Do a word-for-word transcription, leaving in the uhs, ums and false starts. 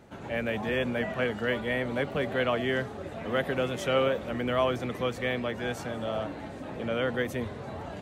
And they did, and they played a great game, and they played great all year. The record doesn't show it. I mean, they're always in a close game like this, and, uh, you know, they're a great team.